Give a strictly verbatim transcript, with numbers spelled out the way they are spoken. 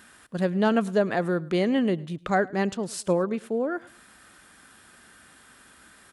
But have none of them ever been in a departmental store before?